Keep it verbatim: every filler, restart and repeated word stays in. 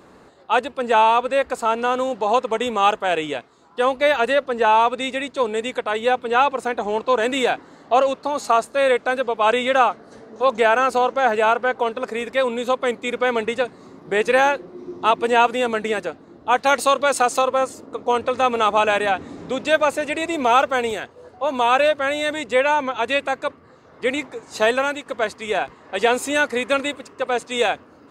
ਅੱਜ ਪੰਜਾਬ ਦੇ ਕਿਸਾਨਾਂ ਨੂੰ ਬਹੁਤ ਵੱਡੀ ਮਾਰ ਪੈ ਰਹੀ ਹੈ ਕਿਉਂਕਿ ਅਜੇ ਪੰਜਾਬ ਦੀ ਜਿਹੜੀ ਝੋਨੇ ਦੀ ਕਟਾਈ ਆ ਪੰਜਾਹ परसेंट ਹੋਣ ਤੋਂ ਰਹਿੰਦੀ ਹੈ और उत्थों सस्ते रेटां 'च व्यापारी जिहड़ा वो ग्यारह सौ रुपए हज़ार रुपए कुंटल खरीद के उन्नीस सौ पैंती रुपए मंडी च बेच रहा आ पंजाब दीआं मंडियां च अठ अठ सौ रुपए सत्त सौ रुपए कुंटल का मुनाफा लै रहा। दूजे पासे जिहड़ी इहदी मार पैनी है वो मार ये पैनी है भी जिहड़ा अजे तक जिहड़ी शैलरां दी कैपेसिटी है एजेंसियां खरीदण दी कैपेसिटी है